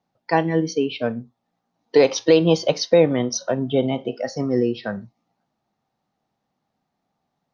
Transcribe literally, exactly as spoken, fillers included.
canalization to explain his experiments on genetic assimilation.